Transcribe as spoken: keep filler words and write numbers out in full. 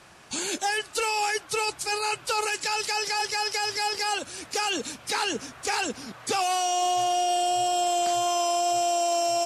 Entró, entró Ferran Torres, cal, cal, cal, cal, cal, cal, cal, cal, cal, cal, cal, cal.